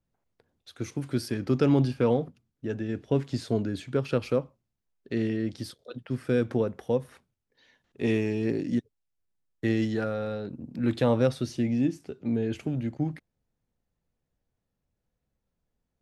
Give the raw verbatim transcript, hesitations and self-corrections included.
Parce que je trouve que c'est totalement différent. Il y a des profs qui sont des super chercheurs et qui sont pas du tout faits pour être profs. Et il y a, et il y a le cas inverse aussi existe, mais je trouve du coup